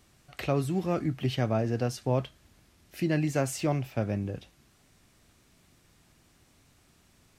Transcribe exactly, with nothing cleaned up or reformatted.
Clausura üblicherweise das Wort Finalisation verwendet.